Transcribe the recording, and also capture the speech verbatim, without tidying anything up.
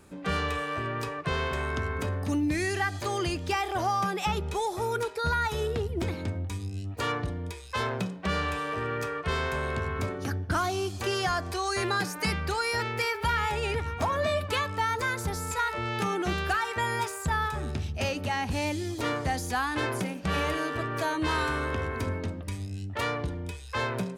Kun myyrä tuli kerhoon, ei puhunut lain. Ja kaikkia tuimasti tuijotti väin. Oli kepälänsä sattunut kaivellessaan, eikä hellyttä saanut se helpottamaan.